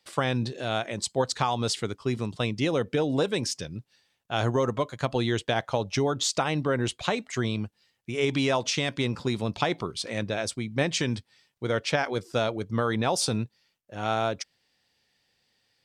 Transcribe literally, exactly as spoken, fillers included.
friend uh, and sports columnist for the Cleveland Plain Dealer, Bill Livingston, uh, who wrote a book a couple of years back called George Steinbrenner's Pipe Dream, the A B L champion Cleveland Pipers. And uh, as we mentioned with our chat with uh, with Murray Nelson, uh,